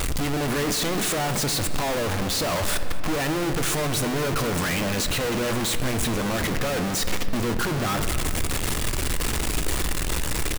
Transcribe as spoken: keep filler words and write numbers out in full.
Even the great Saint Francis of Paulo himself, who annually performs the miracle of rain and is carried every spring through the market gardens, either could not